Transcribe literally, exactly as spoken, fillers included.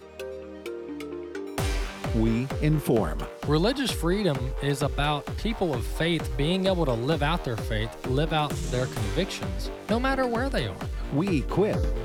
We inform. Religious freedom is about people of faith being able to live out their faith, live out their convictions, no matter where they are. We equip.